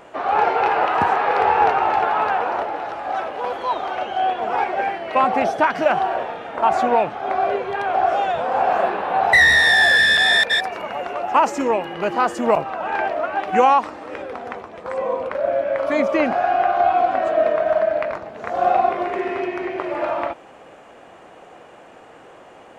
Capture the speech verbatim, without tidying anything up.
Advantage tackler. Asturov. Asturov, but Asturov. You are fifteen.